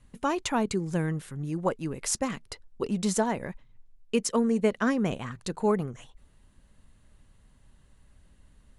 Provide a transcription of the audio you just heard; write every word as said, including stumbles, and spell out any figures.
If I try to learn from you what you expect, what you desire, it's only that I may act accordingly.